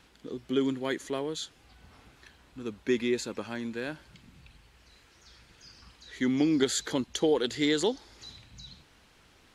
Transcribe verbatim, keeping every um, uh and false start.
Little blue and white flowers. Another big acer behind there. Humongous contorted hazel.